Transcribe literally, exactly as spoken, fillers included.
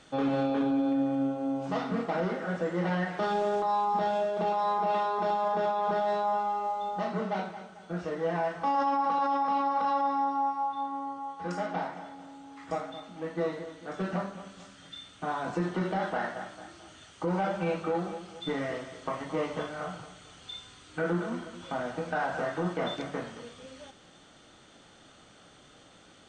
Bát thứ bảy ở sợi dây đai. Bát thứ năm ở sợi dây hai. Thưa các bạn, phần lên dây đã kết thúc. À, xin chúc các bạn cố gắng nghiên cứu về phần lên dây cho nó nó đúng và chúng ta sẽ bước vào chương trình.